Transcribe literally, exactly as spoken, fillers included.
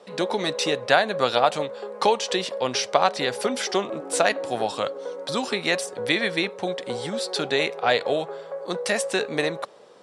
Dokumentiert deine Beratung, coacht dich und spart dir fünf Stunden Zeit pro Woche. Besuche jetzt w w w punkt use today punkt i o und teste mit dem